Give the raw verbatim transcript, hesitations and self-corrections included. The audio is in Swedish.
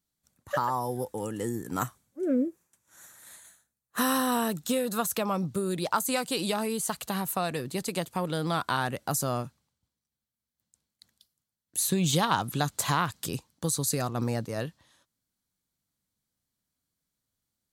Pau och Lina. Mm. Ah, gud, vad ska man börja? Alltså jag, jag har ju sagt det här förut. Jag tycker att Paulina är alltså så jävla tacky på sociala medier.